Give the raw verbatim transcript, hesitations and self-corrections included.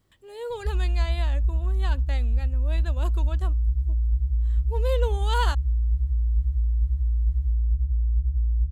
แล้วกูทำยังไงอ่ะกูไม่อยากแต่งกันเว้ยแต่ว่ากูก็ทำกูไม่รู้อ่ะ